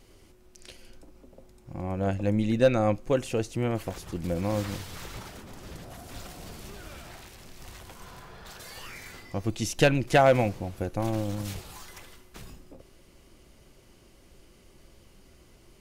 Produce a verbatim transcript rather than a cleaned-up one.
Voilà, la Milidane a un poil surestimé ma force tout de même. Hein. Enfin, faut qu'il se calme carrément quoi en fait. Hein.